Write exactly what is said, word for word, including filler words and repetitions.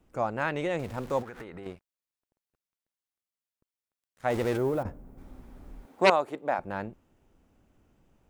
ก่อนหน้านี้ก็ยังเห็นทำตัวปกติดีใครจะไปรู้ล่ะพวกเราคิดแบบนั้น